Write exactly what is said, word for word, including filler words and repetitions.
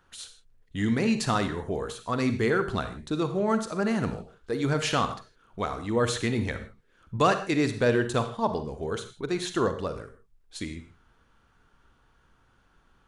You may tie your horse on a bear plane to the horns of an animal that you have shot while you are skinning him, but it is better to hobble the horse with a stirrup leather. See